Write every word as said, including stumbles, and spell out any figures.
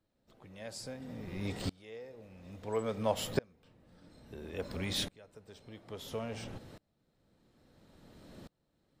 Conhecem e que é um problema do nosso tempo. É por isso que há tantas preocupações